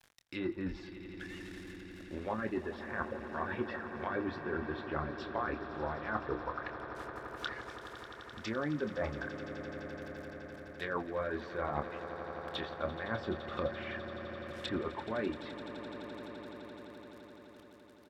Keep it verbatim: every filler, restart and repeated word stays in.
is why did this happen, right? Why was there this giant spike right afterward? During the ban, there was uh, just a massive push to equate